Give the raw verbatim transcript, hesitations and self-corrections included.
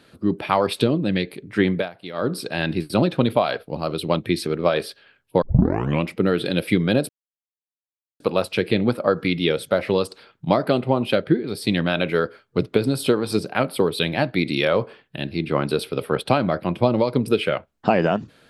group Power Stone. They make dream backyards, and he's only twenty-five. We'll have his one piece of advice for entrepreneurs in a few minutes. But let's check in with our B D O specialist. Marc-Antoine Chaput is a senior manager with business services outsourcing at B D O, and he joins us for the first time. Marc-Antoine, welcome to the show. Hi, Dan.